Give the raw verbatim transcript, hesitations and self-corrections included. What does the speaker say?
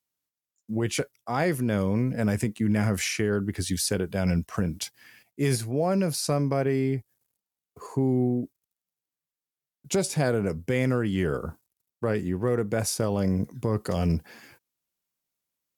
which I've known, and I think you now have shared because you've set it down in print, is one of somebody who just had a banner year, right? You wrote a best-selling book on